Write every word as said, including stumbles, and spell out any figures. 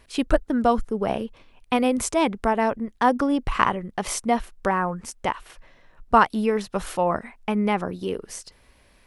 She put them both away, and instead brought out an ugly pattern of snuff brown stuff, bought years before and never used.